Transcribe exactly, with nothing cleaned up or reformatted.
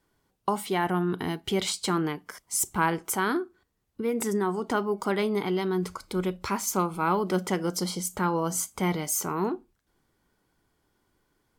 ofiarom pierścionek z palca, więc znowu to był kolejny element, który pasował do tego, co się stało z Teresą.